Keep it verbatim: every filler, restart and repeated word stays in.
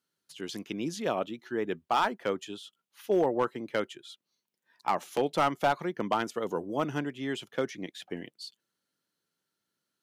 in kinesiology created by coaches for working coaches. Our full-time faculty combines for over one hundred years of coaching experience.